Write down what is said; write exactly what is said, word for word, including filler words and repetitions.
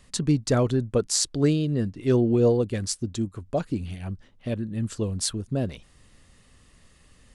to be doubted, but spleen and ill will against the Duke of Buckingham had an influence with many.